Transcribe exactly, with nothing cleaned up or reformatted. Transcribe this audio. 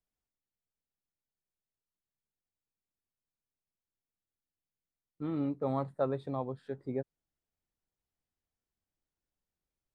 হুম, তোমার সাজেশন অবশ্য ঠিক আছে।